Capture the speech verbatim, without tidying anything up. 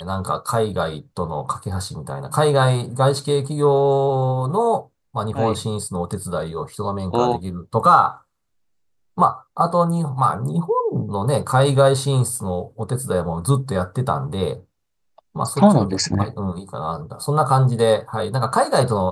なんか海外との架け橋みたいな、海外、外資系企業の、まあ、日本はい。進出のお手伝いを人の面からでお、きるとか、まあ、あとに、まあ、日本のね、海外進出のお手伝いもずっとやってたんで、まあ、そっそうなんちもちょっと、はい、ですね。うん、いいかな、みたいな。そんな感じで、はい。なんか海外と